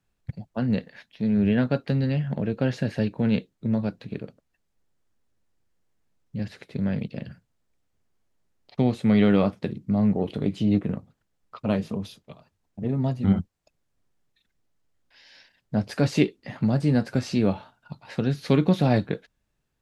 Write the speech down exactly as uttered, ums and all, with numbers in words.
わかんねえ。普通に売れなかったんでね。俺からしたら最高にうまかったけど、安くてうまいみたいな。ソースもいろいろあったり、マンゴーとかイチジクの辛いソースとか。あれはマジもううん。懐かしい。マジ懐かしいわ。それ、それこそ早く。